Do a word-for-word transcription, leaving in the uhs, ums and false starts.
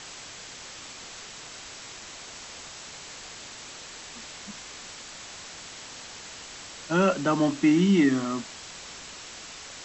Euh, dans mon pays, euh,